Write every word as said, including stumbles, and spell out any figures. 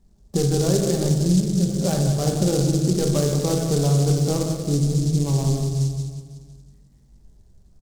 Der Bereich Energie ist ein weiterer wichtiger Beitrag der Landwirtschaft gegen den Klimawandel.